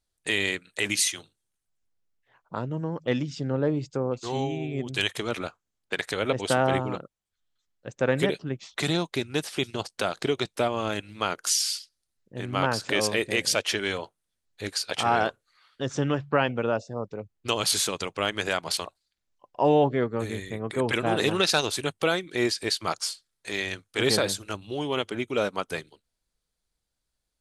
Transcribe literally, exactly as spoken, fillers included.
Eh, Elysium. Ah, no, no, Elysium no la he visto. Sí, No, tenés que verla. Tenés que verla porque es un está, película. estará en Cre- Netflix, Creo que en Netflix no está. Creo que estaba en Max. En en Max, Max, que es e- ok. ex H B O. Ex Ah, H B O. ese no es Prime, ¿verdad? Ese es otro. No, ese es otro. Prime es de Amazon. Oh, ok, ok, ok, Eh, tengo que que- pero en una, en una buscarla. de esas dos, si no es Prime, es, es Max. Eh, pero Ok, esa es ok. una muy buena película de Matt Damon.